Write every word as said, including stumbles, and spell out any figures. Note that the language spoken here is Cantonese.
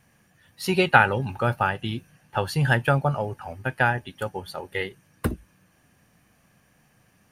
司機大佬唔該快啲，頭先喺將軍澳同德街跌左部手機